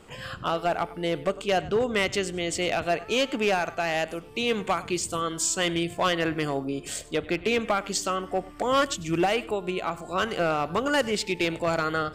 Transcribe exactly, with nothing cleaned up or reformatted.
अगर अपने बकिया दो मैचेस में से अगर एक भी हारता है तो टीम पाकिस्तान सेमीफाइनल में होगी, जबकि टीम पाकिस्तान को पाँच जुलाई को भी अफगान बांग्लादेश की टीम को हराना